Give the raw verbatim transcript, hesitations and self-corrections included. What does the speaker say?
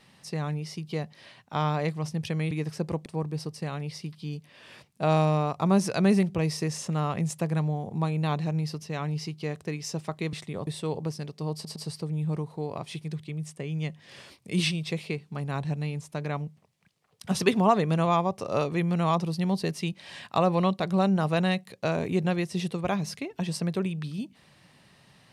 sociální sítě a jak vlastně přemýšlí, tak se pro tvorbě sociálních sítí. Uh, Amazing Places na Instagramu mají nádherné sociální sítě, které se fakt vyšlí opisu obecně do toho co cestovního ruchu a všichni to chtějí mít stejně. Jižní Čechy mají nádherný Instagram. Asi bych mohla vyjmenovávat, vyjmenovat hrozně moc věcí, ale ono takhle navenek, jedna věc je, že to vypadá hezky a že se mi to líbí.